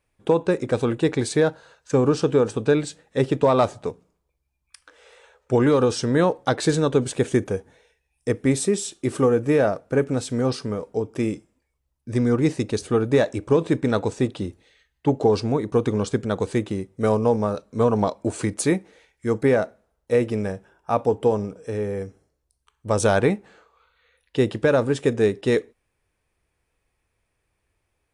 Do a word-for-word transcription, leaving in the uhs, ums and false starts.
Τότε η Καθολική Εκκλησία θεωρούσε ότι ο Αριστοτέλης έχει το αλάθητο. Πολύ ωραίο σημείο, αξίζει να το επισκεφτείτε. Επίσης, η Φλωρεντία, πρέπει να σημειώσουμε ότι δημιουργήθηκε στη Φλωρεντία η πρώτη πινακοθήκη του κόσμου, η πρώτη γνωστή πινακοθήκη με όνομα, με όνομα Ουφίτσι, η οποία έγινε από τον ε, Βαζάρι, και εκεί πέρα βρίσκεται και